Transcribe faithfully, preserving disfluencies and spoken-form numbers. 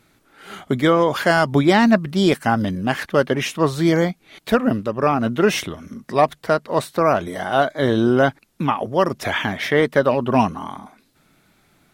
وجو خا بويانا بديقة من مختوى درشت وزيرة ترم دبران درشلون طلبتت أستراليا المعورتها شيتد عدرانا